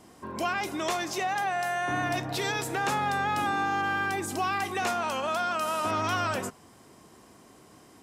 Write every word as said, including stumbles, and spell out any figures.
White noise, yeah, just noise, white noise.